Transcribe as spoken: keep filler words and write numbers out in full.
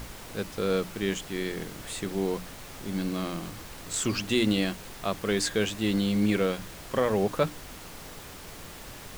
Это прежде всего именно суждение о происхождении мира пророка.